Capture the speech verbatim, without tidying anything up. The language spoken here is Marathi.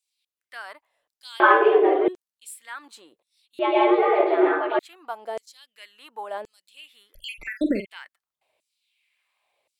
तर काजी नजरुल इस्लाम जी यांच्या रचना पश्चिम बंगालच्या गल्ली बोळांमध्येही मिळतात.